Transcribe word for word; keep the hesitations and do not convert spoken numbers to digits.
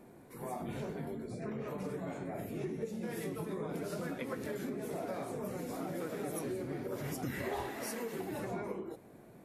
Давай